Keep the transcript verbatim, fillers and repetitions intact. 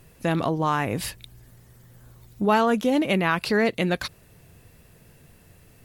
them alive. While again inaccurate in the